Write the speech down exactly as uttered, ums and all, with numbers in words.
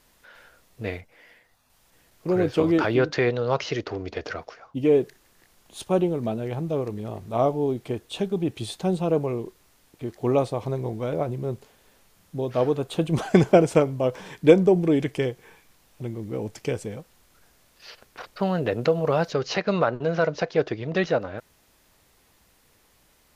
네. 그러면 그래서 저기 다이어트에는 확실히 도움이 되더라고요. 이게 스파링을 만약에 한다 그러면 나하고 이렇게 체급이 비슷한 사람을 이렇게 골라서 하는 건가요? 아니면 뭐 나보다 체중 많이 나가는 사람 막 랜덤으로 이렇게 하는 건가요? 어떻게 하세요? 보통은 랜덤으로 하죠. 체급 맞는 사람 찾기가 되게 힘들잖아요.